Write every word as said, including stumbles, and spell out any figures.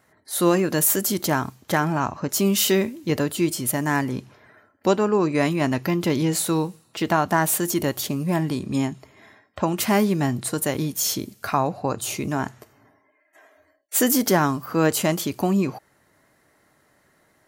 所有的司祭长、长老和经师也都聚集在那里。伯多禄远远地跟着耶稣，直到大司祭的庭院里面，同差役们坐在一起烤火取暖。司祭长和全体公议